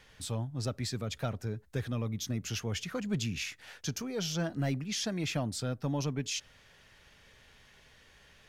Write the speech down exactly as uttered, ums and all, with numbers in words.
Co zapisywać karty technologicznej przyszłości, choćby dziś? Czy czujesz, że najbliższe miesiące to może być